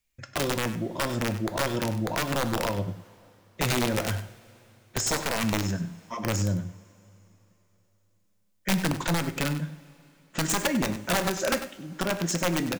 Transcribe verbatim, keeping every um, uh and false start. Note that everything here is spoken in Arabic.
أغرب وأغرب وأغرب وأغرب وأغرب. إيه هي بقى؟ السفر عبر الزمن عبر الزمن. أنت مقتنع بالكلام ده؟ فلسفيا، أنا بسألك بطريقة فلسفية جدا،